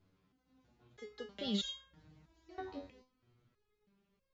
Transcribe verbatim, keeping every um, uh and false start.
Ты тупишь.